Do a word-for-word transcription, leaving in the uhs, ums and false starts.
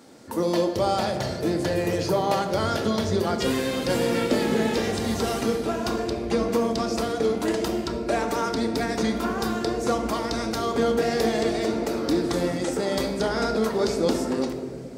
Pro pai, e vem jogando de ladinho. Vem, vem, vem, desejando, pai, que eu tô gostando. Ela me pede, só para não, meu bem. E vem sentando gostoso.